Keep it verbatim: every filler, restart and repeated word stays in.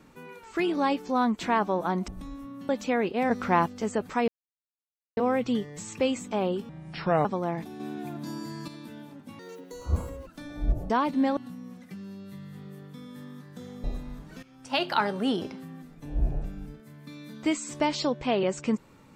Free lifelong travel on military aircraft is a priority. Space A Traveler. Dod Mil Take our lead. This special pay is con